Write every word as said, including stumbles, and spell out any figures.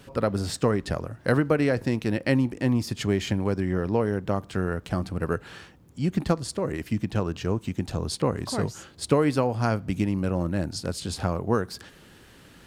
that I was a storyteller. Everybody, I think, in any any situation, whether you're a lawyer, doctor, accountant, whatever, you can tell the story. If you can tell a joke, you can tell a story. So stories all have beginning, middle, and ends. That's just how it works.